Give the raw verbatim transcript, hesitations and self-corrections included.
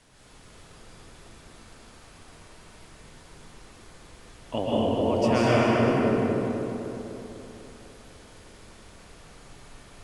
อ๋อใช่